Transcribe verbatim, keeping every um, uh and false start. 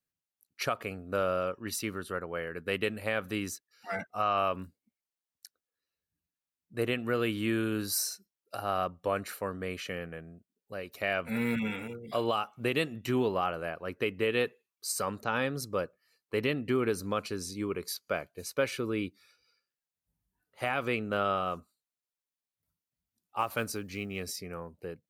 chucking the receivers right away, or they didn't have these. Right. Um, they didn't really use uh, bunch formation and like have mm. a lot. They didn't do a lot of that. Like they did it sometimes, but they didn't do it as much as you would expect, especially having the offensive genius, you know, that